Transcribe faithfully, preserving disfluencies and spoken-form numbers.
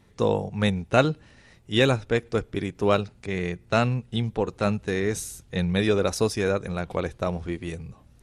aspecto mental y el aspecto espiritual que tan importante es en medio de la sociedad en la cual estamos viviendo.